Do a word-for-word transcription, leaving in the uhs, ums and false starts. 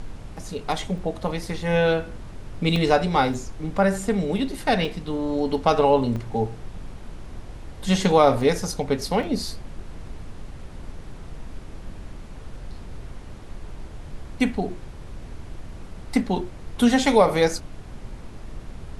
Assim, acho que um pouco talvez seja minimizar demais. Me parece ser muito diferente do, do padrão olímpico. Tu já chegou a ver essas competições? Tipo, tipo, tu já chegou a ver.